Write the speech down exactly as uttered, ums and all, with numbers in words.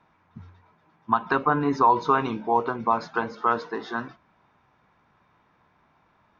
Mattapan is also an important bus transfer station.